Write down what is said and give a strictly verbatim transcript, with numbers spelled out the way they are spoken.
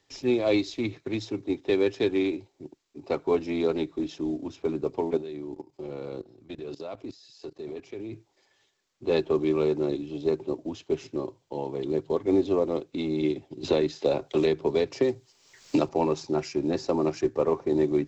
a i svih prisutnih te večeri, također i oni koji su uspjeli da pogledaju e, video zapis sa te večeri, da je to bilo jedno izuzetno uspješno, ovaj, lepo organizovano i zaista lepo veče na ponos naše, ne samo naše parohije, nego i